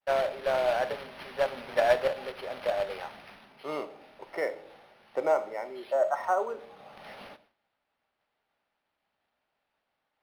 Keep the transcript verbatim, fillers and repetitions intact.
إلى عدم الالتزام بالعادة التي أنت عليها. امم أوكي تمام، يعني أحاول